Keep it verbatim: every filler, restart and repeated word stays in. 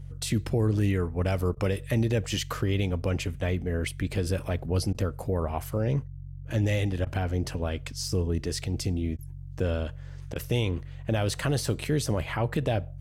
too poorly or whatever, but it ended up just creating a bunch of nightmares because it like wasn't their core offering. And they ended up having to like slowly discontinue the the thing. And I was kind of so curious. I'm like, how could that